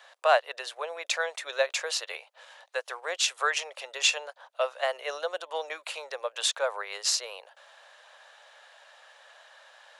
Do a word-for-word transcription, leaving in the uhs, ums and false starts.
But it is when we turn to electricity that the rich virgin condition of an illimitable new kingdom of discovery is seen.